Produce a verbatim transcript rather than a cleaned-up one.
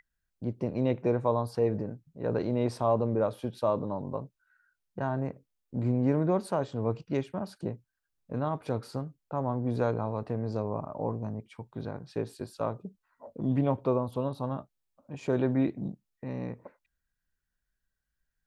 Gittin inekleri falan sevdin ya da ineği sağdın, biraz süt sağdın ondan. Yani gün yirmi dört saat, şimdi vakit geçmez ki. E ne yapacaksın? Tamam, güzel hava, temiz hava, organik, çok güzel, sessiz, sakin. Bir noktadan sonra sana şöyle bir e,